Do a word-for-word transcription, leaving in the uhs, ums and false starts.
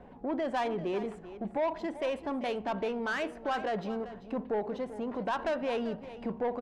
O design deles, o Poco G seis também tá bem mais quadradinho que o Poco G cinco. Dá pra ver aí que o Poco